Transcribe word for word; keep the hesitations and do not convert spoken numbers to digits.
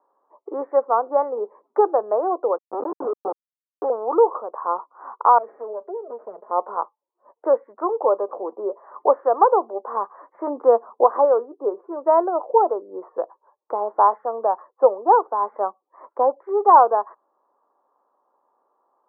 一是房间里根本没有躲藏的地方，我无路可逃；二是我并不想逃跑。这是中国的土地，我什么都不怕，甚至我还有一点幸灾乐祸的意思。该发生的总要发生，该知道的